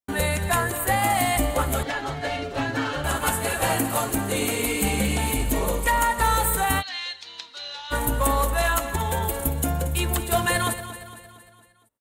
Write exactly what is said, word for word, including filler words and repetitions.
Me cansé cuando ya no tengo nada más que ver contigo. Ya no sé de tu blanco de amor y mucho menos